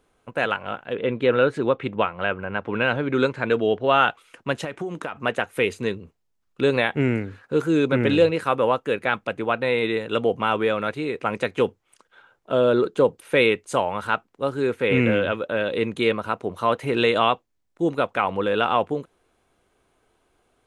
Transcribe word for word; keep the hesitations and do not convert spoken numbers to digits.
ตั้งแต่หลังเอ็นเกมแล้วรู้สึกว่าผิดหวังอะไรแบบนั้นนะผมแนะนำให้ไปดูเรื่อง Thunderbolt เพราะว่ามันใช้พุ่มกลับมาจากเฟสหนึ่งเรื่องเนี้ยอืมก็คือมัอืมนเป็นเรื่องที่เขาแบบว่าเกิดการปฏิวัติในระบบมาเวลเนาะที่หลังจากจบเอ่อจบเฟสสองอะครับก็คือเฟอืมสเอ่อเอ่อเอ็นเกมอะครับผมเขาเทเลย์ออฟพุ่มกับเก่าหมดเลยแล้วเอาพุ่ม